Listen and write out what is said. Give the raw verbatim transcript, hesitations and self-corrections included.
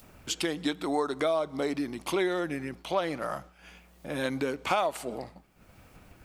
Just can't get the Word of God made any clearer and any plainer and uh, powerful